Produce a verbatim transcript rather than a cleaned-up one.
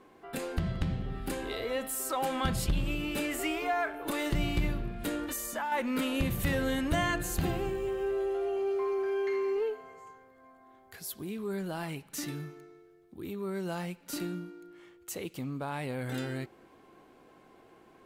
It's so much easier with you beside me, filling that space. 'Cause we were like two, we were like two, taken by a hurricane.